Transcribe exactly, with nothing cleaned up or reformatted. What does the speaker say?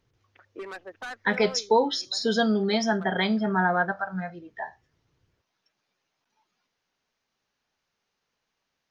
Aquests pous s'usen només en terrenys amb elevada permeabilitat.